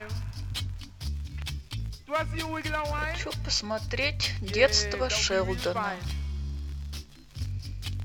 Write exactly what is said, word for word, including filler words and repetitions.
хочу посмотреть детство шелдона.